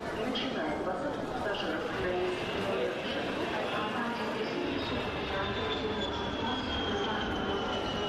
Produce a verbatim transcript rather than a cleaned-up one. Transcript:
Начиная двадцатый пассажиров на рейс номер шесть.